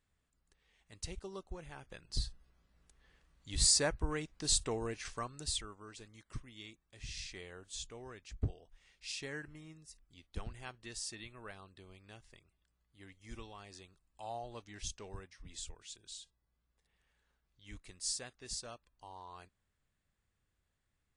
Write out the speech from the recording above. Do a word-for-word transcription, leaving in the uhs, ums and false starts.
And take a look what happens. You separate the storage from the servers and you create a shared storage pool. Shared means you don't have disks sitting around doing nothing. You're utilizing all of your storage resources. You can set this up on